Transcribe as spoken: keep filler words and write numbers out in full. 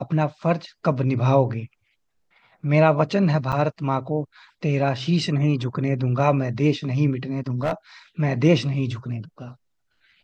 अपना फर्ज कब निभाओगे? मेरा वचन है भारत माँ को, तेरा शीश नहीं झुकने दूंगा, मैं देश नहीं मिटने दूंगा, मैं देश नहीं झुकने दूंगा।